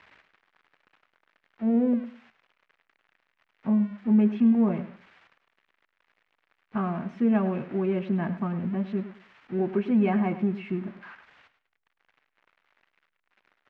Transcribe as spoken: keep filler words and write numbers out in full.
哦，哦，我没听过哎。啊，虽然我我也是南方人，但是我不是沿海地区的。